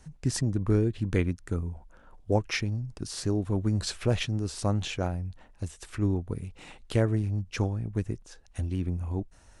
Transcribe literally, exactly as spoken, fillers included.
Kissing the bird, he bade it go, watching the silver wings flash in the sunshine as it flew away, carrying joy with it and leaving hope